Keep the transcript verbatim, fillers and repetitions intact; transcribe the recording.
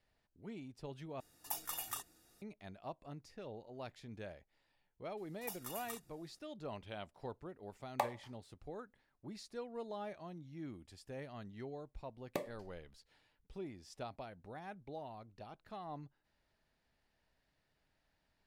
We told you up and up until Election Day. Well, we may have been right, but we still don't have corporate or foundational support. We still rely on you to stay on your public airwaves. Please stop by brad blog dot com